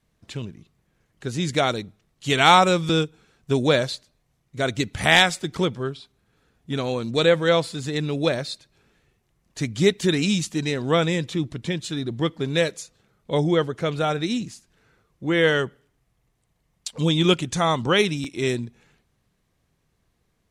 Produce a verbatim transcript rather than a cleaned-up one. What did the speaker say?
opportunity because he's got to get out of the, the West, got to get past the Clippers, you know, and whatever else is in the West to get to the East and then run into potentially the Brooklyn Nets or whoever comes out of the East. Where when you look at Tom Brady and